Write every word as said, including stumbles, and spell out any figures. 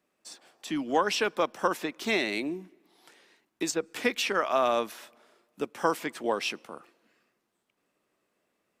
To worship a perfect king is a picture of the perfect worshiper.